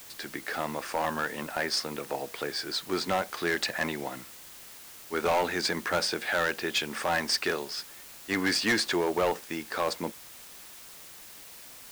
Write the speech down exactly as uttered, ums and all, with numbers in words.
to become a farmer in Iceland of all places was not clear to anyone. With all his impressive heritage and fine skills, he was used to a wealthy cosmopolitan